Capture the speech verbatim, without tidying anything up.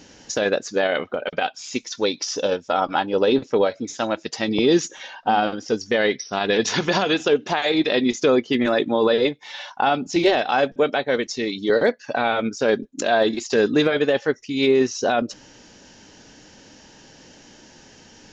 So that's there. We've got about six weeks of um, annual leave for working somewhere for ten years. Um, so it's very excited about it. So paid, and you still accumulate more leave. Um, so yeah, I went back over to Europe. Um, so I used to live over there for a few years. Um,